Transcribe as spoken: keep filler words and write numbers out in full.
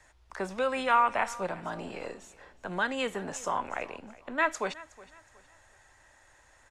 Because really, y'all, that's where the money is. The money is in the songwriting. And that's where